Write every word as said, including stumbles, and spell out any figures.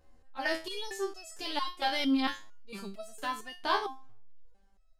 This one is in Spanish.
Ahora aquí el asunto es que la academia dijo, pues estás vetado.